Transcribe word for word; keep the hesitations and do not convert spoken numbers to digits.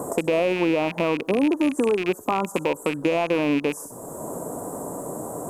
Today we are held individually responsible for gathering this